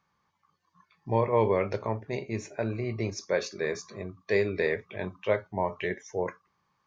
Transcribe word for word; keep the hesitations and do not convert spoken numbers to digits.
Moreover, the company is a leading specialist in tail lift and truck mounted forklifts.